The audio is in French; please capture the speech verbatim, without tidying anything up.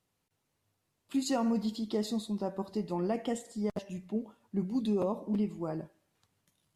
Plusieurs modifications sont apportées dans l'accastillage du pont, le bout-dehors ou les voiles.